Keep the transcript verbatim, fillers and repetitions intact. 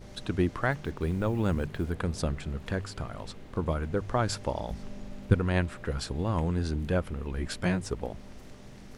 to be practically no limit to the consumption of textiles, provided their price falls. The demand for dress alone is indefinitely expansible.